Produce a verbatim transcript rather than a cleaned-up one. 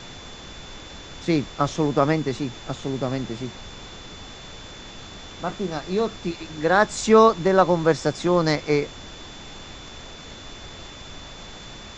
Sì, assolutamente sì, assolutamente sì. Martina, io ti ringrazio della conversazione e